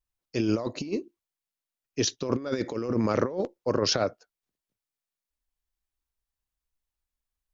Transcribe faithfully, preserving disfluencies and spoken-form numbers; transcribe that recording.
El loqui es torna de color marró o rosat.